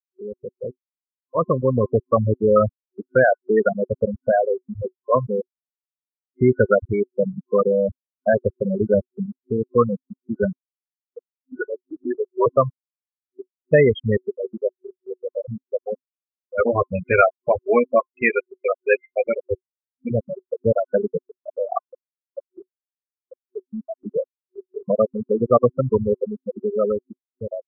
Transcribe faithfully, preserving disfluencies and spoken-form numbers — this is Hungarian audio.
Azon gondolkodtam, hogy uh, egy saját példámat akarom felhozni, hogy annó kétezer-hétben, amikor uh, elkezdtem a Liverpoolni szurkolni, és tizenegy éves voltam, teljes mértékben Liverpool szurkoltam, mert rohadtan Gerrard fan voltam, kérdeztük el az egyik haverat, hogy mindenben is a Gerrard elütetett meg a játék. Maradni, de igazából azt nem gondoltam, hogy igazából egy Gerrard